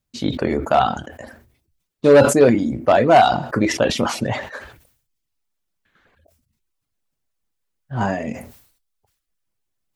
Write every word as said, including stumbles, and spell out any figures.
しいというか、主張が強い場合は首振ったりしますね。はい。